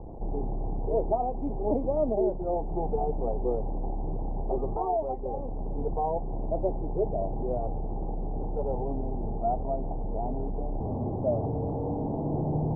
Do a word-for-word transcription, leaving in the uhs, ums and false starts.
Yeah, God, that Jeep's way down there. It's your old school dash light, look. There's a bulb oh right there. God. See the bulb? That's actually good though. Yeah. Instead of illuminating the backlight behind everything, it's accelerating.